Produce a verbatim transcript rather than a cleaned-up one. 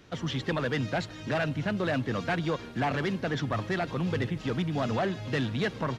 a su sistema de ventas, garantizándole ante notario la reventa de su parcela con un beneficio mínimo anual del diez por ciento.